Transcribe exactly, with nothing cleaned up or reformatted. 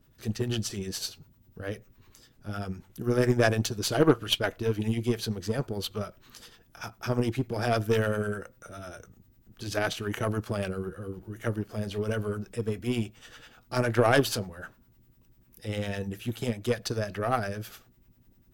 contingencies, right? Um, relating that into the cyber perspective, you know, you gave some examples, but how many people have their uh, disaster recovery plan or, or recovery plans or whatever it may be on a drive somewhere? And if you can't get to that drive,